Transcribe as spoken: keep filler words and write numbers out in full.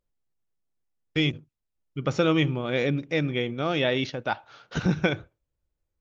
Sí, me pasó lo mismo en Endgame, ¿no? Y ahí ya está.